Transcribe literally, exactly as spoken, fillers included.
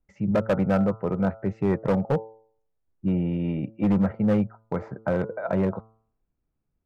Simba caminando por una especie de tronco y, y lo imagina ahí, pues al- hay algo